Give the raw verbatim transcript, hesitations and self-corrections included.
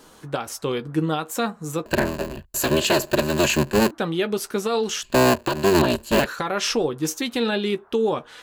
Да, стоит гнаться за трендами. Совмещая с предыдущим пунктом, я бы сказал, что подумайте, хорошо, действительно ли то,